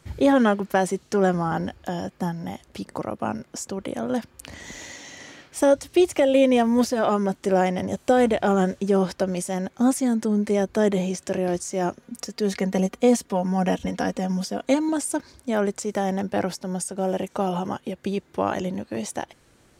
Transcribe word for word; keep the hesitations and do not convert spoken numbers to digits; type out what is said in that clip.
Ihanaa, kun pääsit tulemaan äh, tänne Pikkuropan studiolle. Sä oot pitkän linjan museoammattilainen ja taidealan johtamisen asiantuntija, taidehistorioitsija. Sä työskentelit Espoon modernin taiteen museo Emmassa ja olit sitä ennen perustamassa Galleri Kalhama ja Piippoa, eli nykyistä